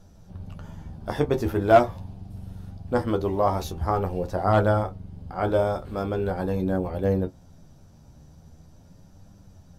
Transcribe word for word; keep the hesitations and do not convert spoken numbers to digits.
أحبتي في الله، نحمد الله سبحانه وتعالى على ما من علينا وعلينا